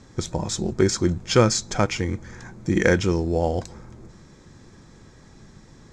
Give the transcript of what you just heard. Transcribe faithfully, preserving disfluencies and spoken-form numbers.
as possible, basically just touching the edge of the wall.